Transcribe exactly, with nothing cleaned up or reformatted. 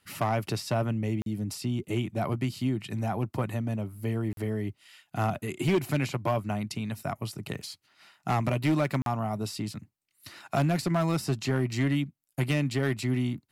five to seven, maybe even see eight. That would be huge, and that would put him in a very, very. Uh, he would finish above nineteen if that was the case. Um, but I do like Amon-Ra this season. Uh, next on my list is Jerry Jeudy. Again, Jerry Jeudy